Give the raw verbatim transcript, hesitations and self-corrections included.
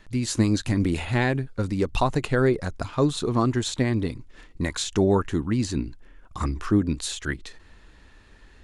These things can be had of the apothecary at the House of Understanding, next door to Reason, on Prudence Street.